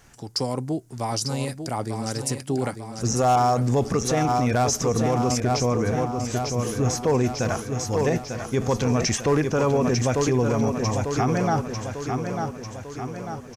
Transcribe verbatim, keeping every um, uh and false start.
Kod čorbu važna je pravilna receptura. Za dvoprocentni rastvor bordovske čorbe za sto litara vode je potrebno sto litara vode, dva kilograma kamena,